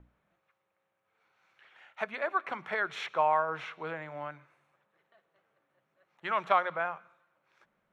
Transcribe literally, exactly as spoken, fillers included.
Have you ever compared scars with anyone? You know what I'm talking about?